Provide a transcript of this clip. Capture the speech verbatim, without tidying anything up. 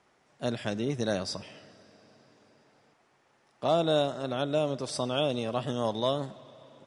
الحديث لا يصح. قال العلامة الصنعاني رحمه الله: